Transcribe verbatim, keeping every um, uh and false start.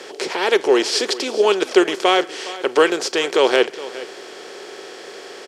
category, sixty-one to thirty-five, and Brendan Stanko had